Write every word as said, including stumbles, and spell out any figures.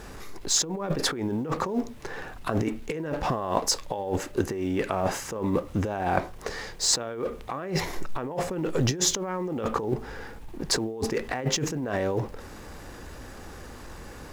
somewhere between the knuckle and the inner part of the uh, thumb there. So I, I'm often just around the knuckle towards the edge of the nail,